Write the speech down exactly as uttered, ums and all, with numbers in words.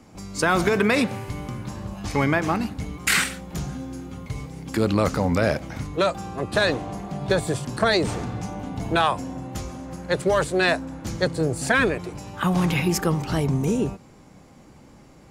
Sounds good to me. Can we make money? Good luck on that. Look, I'm telling you, this is crazy. No, it's worse than that. It's insanity. I wonder who's gonna play me.